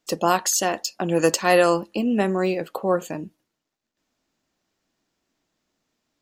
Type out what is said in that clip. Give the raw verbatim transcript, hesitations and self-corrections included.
to box set under the title In Memory of Quorthon.